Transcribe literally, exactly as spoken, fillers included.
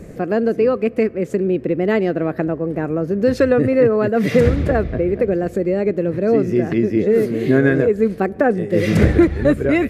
Fernando, te digo que este es mi primer año trabajando con Carlos. Entonces yo lo miro y digo, cuando preguntas, viste con la seriedad que te lo pregunta. Sí, sí, sí. sí. No, no, no. Es impactante. Es, es impactante. No, pero,